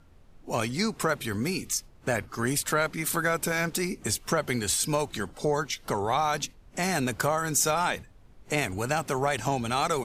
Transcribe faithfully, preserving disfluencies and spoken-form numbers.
While you prep your meats, that grease trap you forgot to empty is prepping to smoke your porch, garage, and the car inside. And without the right home and auto